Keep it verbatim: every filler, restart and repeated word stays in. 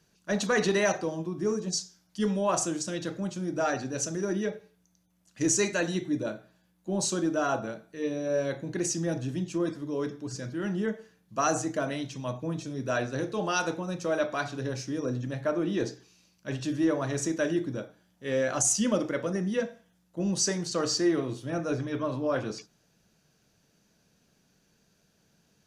A gente vai direto a um due diligence que mostra justamente a continuidade dessa melhoria. Receita líquida consolidada é, com crescimento de vinte e oito vírgula oito por cento year on year, basicamente uma continuidade da retomada. Quando a gente olha a parte da Riachuelo ali de mercadorias, a gente vê uma receita líquida é, acima do pré-pandemia, com same store sales, vendas em mesmas lojas,